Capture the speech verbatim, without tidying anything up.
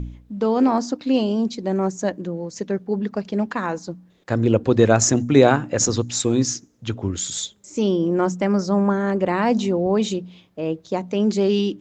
do nosso cliente, da nossa, do setor público aqui no caso. Camila, poderá se ampliar essas opções de cursos? Sim, nós temos uma grade hoje é, que atende aí